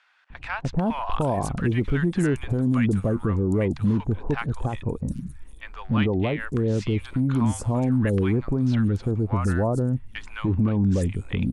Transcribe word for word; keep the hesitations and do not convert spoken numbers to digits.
A cat's, a cat's paw, paw is a particular, is a particular turn in the bite of a rope made to hook a tackle in. In the light, in the light air, perceived and calm by a rippling on the surface of the water, is known by the thing.